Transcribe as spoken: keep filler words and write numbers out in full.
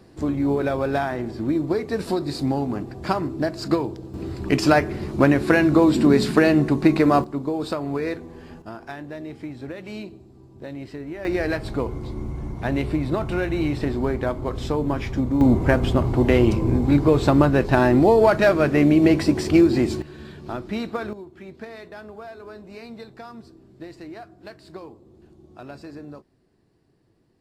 For you all our lives, we waited for this moment. Come, let's go. It's like when a friend goes to his friend to pick him up to go somewhere, uh, and then if he's ready, then he says, yeah, yeah, let's go. And if he's not ready, he says, wait, I've got so much to do, perhaps not today, we'll go some other time, or whatever. They may make excuses. Uh, people who prepare, done well, when the angel comes, they say, yeah, let's go. Allah says in the